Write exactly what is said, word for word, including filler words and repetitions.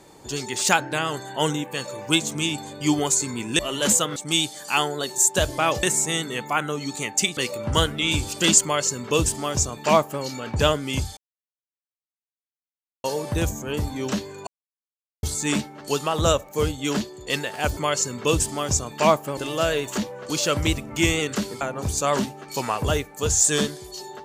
Dream get shot down, only fan can reach me. You won't see me live unless I'm me. I don't like to step out, listen if I know you can't teach. Making money, street smarts and book smarts, I'm far from a dummy. Oh, different you see, was my love for you. In the aftermarks and book smarts, I'm far from the life. We shall meet again, and I'm sorry for my life for sin.